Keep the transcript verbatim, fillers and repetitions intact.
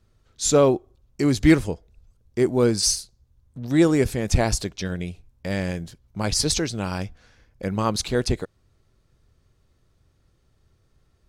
So it was beautiful. It was really a fantastic journey. And my sisters and I and Mom's caretaker